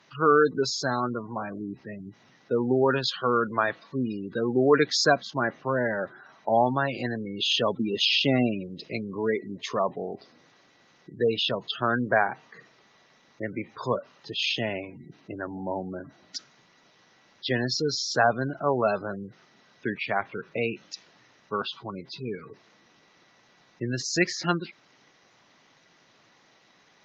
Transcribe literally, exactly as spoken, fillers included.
heard the sound of my weeping. The Lord has heard my plea. The Lord accepts my prayer. All my enemies shall be ashamed and greatly troubled. They shall turn back and be put to shame in a moment. Genesis seven eleven through chapter eight, verse twenty-two. In the six hundred